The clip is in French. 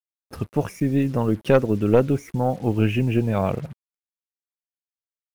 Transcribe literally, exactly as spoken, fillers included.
être poursuivi dans le cadre de l'adossement au régime général.